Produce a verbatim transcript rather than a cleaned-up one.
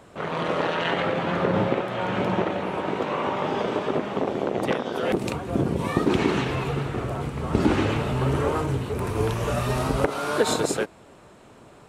It's just a